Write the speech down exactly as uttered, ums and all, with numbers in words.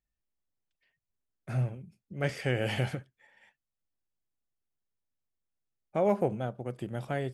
อ้าวไม่เคยเพราะว่าผมอะปกติไม่ค่อย